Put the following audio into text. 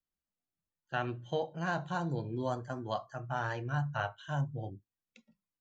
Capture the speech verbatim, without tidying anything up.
ฉันพบว่าผ้าห่มรวมสะดวกสบายมากกว่าผ้าห่ม